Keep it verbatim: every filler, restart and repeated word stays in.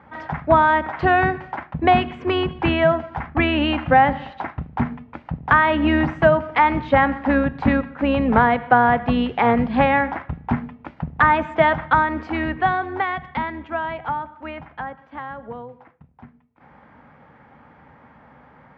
Water makes me feel refreshed. I use soap and shampoo to clean my body and hair. I step onto the mat and dry off with a towel.